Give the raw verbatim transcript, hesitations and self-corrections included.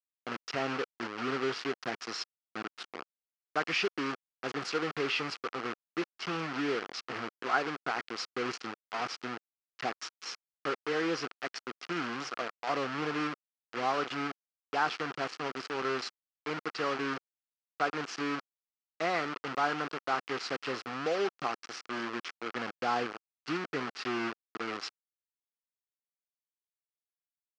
and attend the University of Texas Medical School. Doctor Shippey has been serving patients for over fifteen years in her thriving practice based in Austin, Texas. Her areas of expertise are autoimmunity, neurology, gastrointestinal disorders, infertility, pregnancy, and environmental factors such as mold toxicity, which we're going to dive deep into today's